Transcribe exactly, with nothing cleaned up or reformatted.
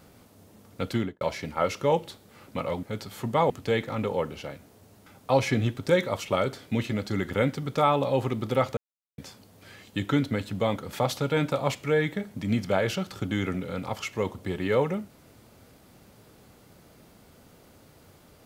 Natuurlijk als je een huis koopt, maar ook het verbouwen hypotheek aan de orde zijn. Als je een hypotheek afsluit, moet je natuurlijk rente betalen over het bedrag dat je leent. Je kunt met je bank een vaste rente afspreken die niet wijzigt gedurende een afgesproken periode.